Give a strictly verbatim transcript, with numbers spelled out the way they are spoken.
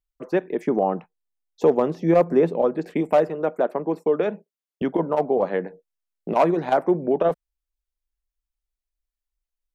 zip if you want. So once you have placed all these three files in the platform tools folder, you could now go ahead. Now you will have to boot up